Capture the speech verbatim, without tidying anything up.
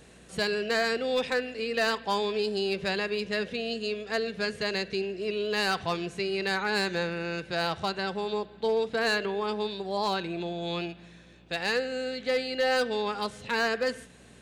أرسلنا نوحا إلى قومه فلبث فيهم ألف سنة إلا خمسين عاما فأخذهم الطوفان وهم ظالمون فأنجيناه وأصحاب السبت